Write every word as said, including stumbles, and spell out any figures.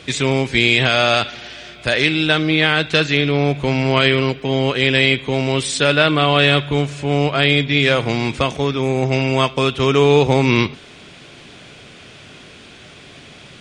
فيها فإن لم يعتزلوكم ويلقوا إليكم السلم ويكفوا أيديهم فخذوهم واقتلوهم